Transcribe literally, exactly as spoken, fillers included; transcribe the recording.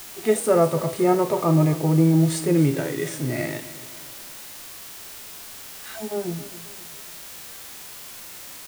オーケストラとかピアノとかのレコーディングもしてるみたいですね。うん